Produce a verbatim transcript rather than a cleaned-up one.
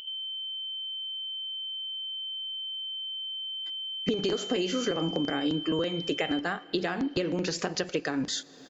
Vint-i-dos països la van comprar, incloent-hi Canadà, Iran i alguns estats africans.